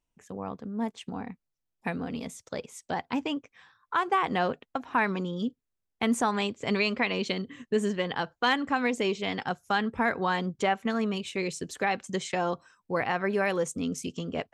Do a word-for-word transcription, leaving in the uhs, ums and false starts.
makes the world a much more harmonious place. But I think on that note of harmony and soulmates and reincarnation, this has been a fun conversation, a fun part one. Definitely make sure you're subscribed to the show wherever you are listening so you can get